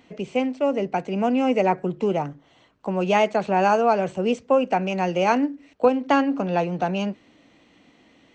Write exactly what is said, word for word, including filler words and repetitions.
epicentro del patrimonio y de la cultura. Como ya he trasladado al arzobispo y también al deán, cuentan con el ayuntamiento.